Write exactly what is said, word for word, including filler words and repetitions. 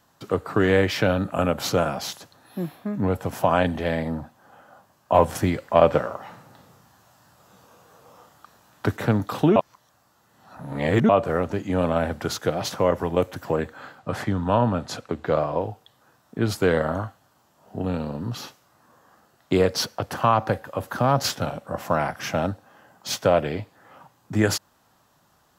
a creation unobsessed mm-hmm. with the finding of the other. The conclusion of the other that you and I have discussed, however elliptically, a few moments ago, is there, looms. It's a topic of constant refraction study. The